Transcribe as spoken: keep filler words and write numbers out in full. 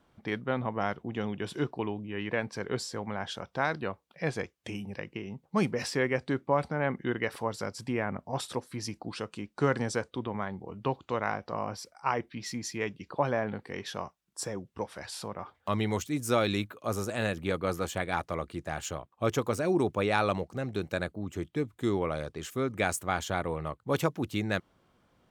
tétben, ha bár ugyanúgy az ökológiai rendszer összeomlása a tárgya, ez egy tényregény. Mai beszélgető partnerem Ürge Forzácz Diana asztrofizikus, aki környezettudományból doktorált, az I P C C egyik alelnöke és a C E U professzora. Ami most itt zajlik, az az energiagazdaság átalakítása. Ha csak az európai államok nem döntenek úgy, hogy több kőolajat és földgázt vásárolnak, vagy ha Putyin nem